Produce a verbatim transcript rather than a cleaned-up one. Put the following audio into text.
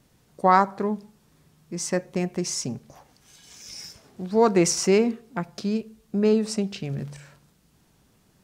quatro e setenta e cinco. Vou descer aqui meio centímetro.